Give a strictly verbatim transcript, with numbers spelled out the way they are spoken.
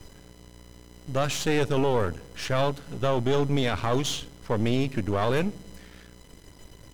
Thus saith the Lord, shalt thou build me a house for me to dwell in?